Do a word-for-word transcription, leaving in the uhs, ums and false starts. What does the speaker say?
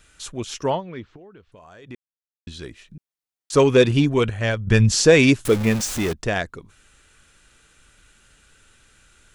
was strongly fortified so that he would have been safe against the attack of